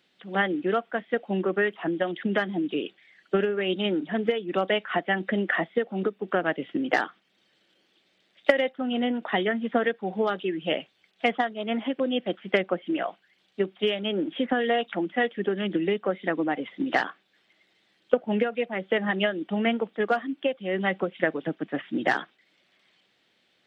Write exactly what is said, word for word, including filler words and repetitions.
동안 유럽가스 공급을 잠정 중단한 뒤 노르웨이는 현재 유럽의 가장 큰 가스 공급 국가가 됐습니다. 스테레통이는 관련 시설을 보호하기 위해 해상에는 해군이 배치될 것이며 육지에는 시설 내 경찰 주둔을 늘릴 것이라고 말했습니다. 또 공격이 발생하면 동맹국들과 함께 대응할 것이라고 덧붙였습니다.